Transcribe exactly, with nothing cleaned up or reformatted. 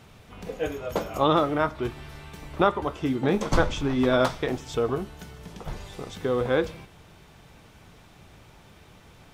Oh, I'm going to have to. Now I've got my key with me, I can actually uh, get into the server room. So let's go ahead.